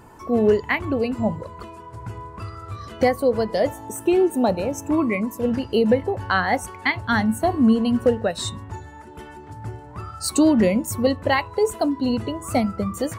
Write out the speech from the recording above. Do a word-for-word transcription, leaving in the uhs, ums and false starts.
School and doing homework. त्यासोबतच स्किल्समध्ये students will be able to ask and answer meaningful question. Students will practice completing sentences